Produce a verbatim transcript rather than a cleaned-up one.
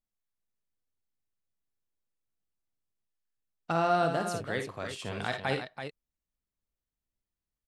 Uh, that's a great question. I, I, I